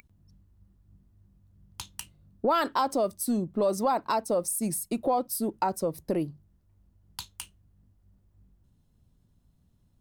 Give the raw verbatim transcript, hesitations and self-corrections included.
one out of two plus one out of six equal two out of three.